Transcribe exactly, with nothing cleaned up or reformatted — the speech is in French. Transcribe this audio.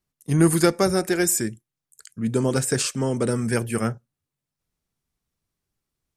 Il ne vous a pas intéressé? lui demanda sèchement madame Verdurin.